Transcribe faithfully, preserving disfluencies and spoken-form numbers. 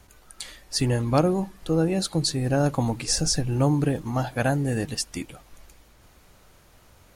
Sin embargo, todavía es considerada como quizás el nombre más grande del estilo.